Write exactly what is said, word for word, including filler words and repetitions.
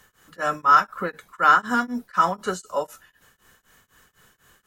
unter Margaret Graham, Countess of